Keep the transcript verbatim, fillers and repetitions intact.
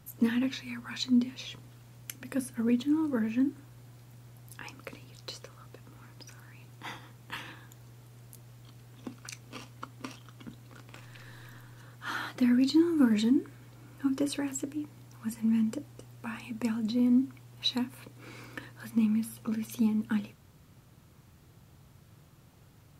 It's not actually a Russian dish, because original version, I'm gonna use just a little bit more, I'm sorry. The original version of this recipe was invented by a Belgian chef whose name is Lucien Alliot.